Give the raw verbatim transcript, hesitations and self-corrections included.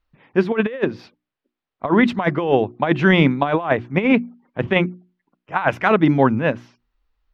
This is what it is. I'll reach my goal, my dream, my life. Me, I think, God, it's got to be more than this.